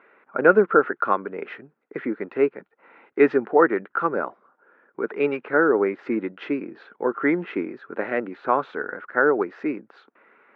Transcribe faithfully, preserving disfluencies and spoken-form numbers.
Another perfect combination, if you can take it, is imported Kummel, with any caraway seeded cheese, or cream cheese with a handy saucer of caraway seeds.